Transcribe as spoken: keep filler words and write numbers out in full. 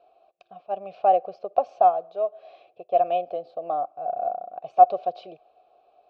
a farmi fare questo passaggio che chiaramente insomma eh, è stato facilitato.